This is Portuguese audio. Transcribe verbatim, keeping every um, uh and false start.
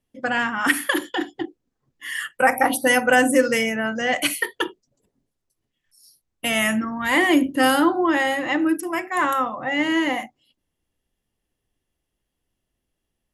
para para castanha brasileira, né? É, não é? Então, é, é muito legal. É.